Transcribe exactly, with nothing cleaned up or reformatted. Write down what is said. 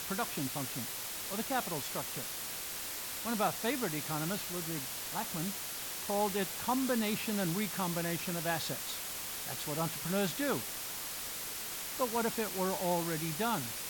production function, or the capital structure. One of our favorite economists, Ludwig Lachmann, called it combination and recombination of assets. That's what entrepreneurs do. But what if it were already done?